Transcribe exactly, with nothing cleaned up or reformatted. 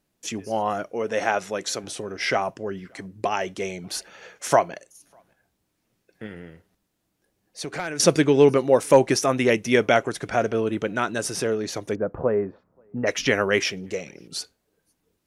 if you want, or they have like some sort of shop where you can buy games from it. Mm-hmm. So kind of something a little bit more focused on the idea of backwards compatibility, but not necessarily something that plays next generation games.